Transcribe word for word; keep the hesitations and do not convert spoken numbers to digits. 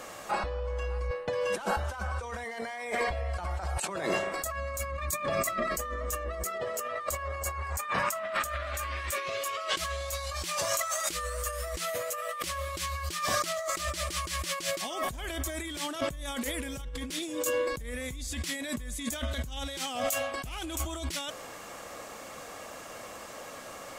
जब तक तोड़ेंगे नहीं तब तक छोड़ेंगे। डेढ़ लाख दी तेरे इश्के ने देसी जट खा लिया कानपुर का